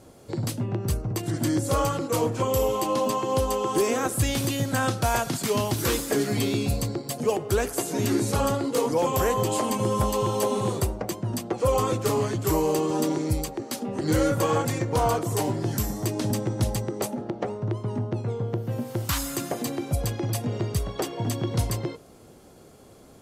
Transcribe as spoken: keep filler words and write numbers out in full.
To the sound of joy. They are singing about your victory, your blessings, your breakthrough. Joy, joy, joy, we never depart from you.